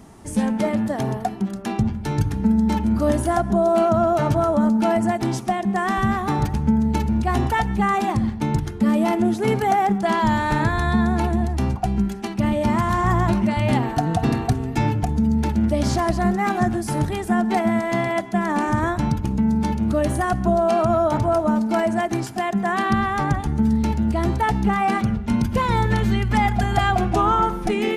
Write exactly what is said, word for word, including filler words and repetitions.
Aberta, coisa boa, boa coisa desperta. Canta, caia, caia nos liberta. Caia, caia, deixa a janela do sorriso aberta. Coisa boa, boa coisa desperta. Canta, caia, caia nos liberta. Dá um bom fim.